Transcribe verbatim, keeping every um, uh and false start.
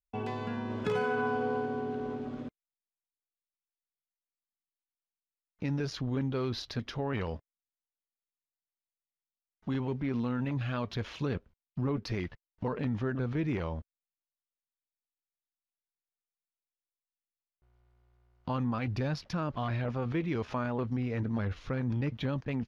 In this Windows tutorial, we will be learning how to flip, rotate, or invert a video. On my desktop I have a video file of me and my friend Nick jumping